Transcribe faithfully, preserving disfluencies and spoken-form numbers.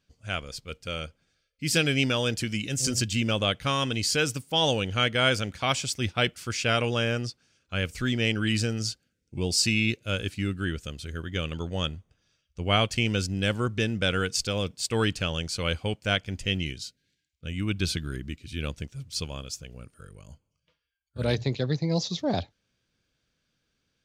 have us. But uh, he sent an email into the instance at gmail dot com, and he says the following. Hi, guys. I'm cautiously hyped for Shadowlands. I have three main reasons. We'll see uh, if you agree with them. So here we go. Number one, the WoW team has never been better at st- storytelling, so I hope that continues. Now, you would disagree because you don't think the Sylvanas thing went very well. But I think everything else was rad.